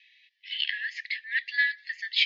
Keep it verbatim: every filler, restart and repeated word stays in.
He asked Matla Fasadshah.